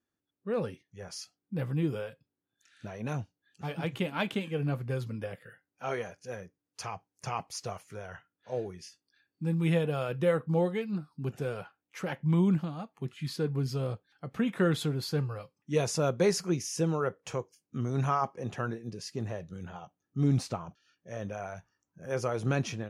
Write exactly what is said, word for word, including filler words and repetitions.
Really? Yes. Never knew that. Now you know. I, I can't. I can't get enough of Desmond Decker. Oh yeah, uh, top top stuff there. Always. And then we had uh, Derek Morgan with the track Moon Hop, which you said was a, a precursor to Symarip. Yes. Uh, basically, Symarip took Moon Hop and turned it into Skinhead Moon Hop, Moon Stomp. And uh, as I was mentioning,